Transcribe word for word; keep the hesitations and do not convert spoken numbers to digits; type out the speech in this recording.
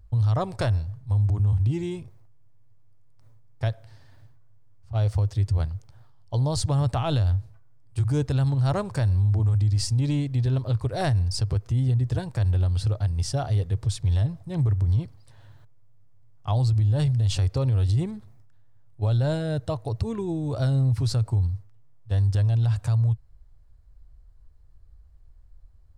mengharamkan membunuh diri. Kat five, four, three, two, one. Allah Subhanahu Wa Taala juga telah mengharamkan membunuh diri sendiri di dalam Al-Quran seperti yang diterangkan dalam surah An-Nisa ayat dua puluh sembilan yang berbunyi, A'udzubillahi minasyaitonirrajim, wala taqtulu anfusakum, dan janganlah kamu